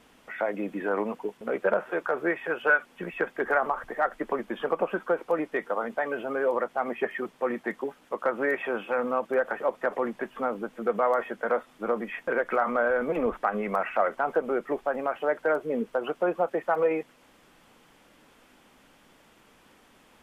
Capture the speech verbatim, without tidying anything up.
szali wizerunku. No i teraz okazuje się, że oczywiście w tych ramach tych akcji politycznych, bo to wszystko jest polityka. Pamiętajmy, że my obracamy się wśród polityków. Okazuje się, że no tu jakaś opcja polityczna zdecydowała się teraz zrobić reklamę minus pani marszałek. Tamte były plus pani marszałek, teraz minus. Także to jest na tej samej